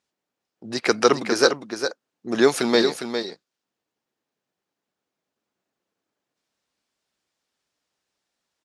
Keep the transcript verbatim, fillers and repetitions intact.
دي كانت ضربة جزاء ضربة جزاء مليون في المية مليون في المية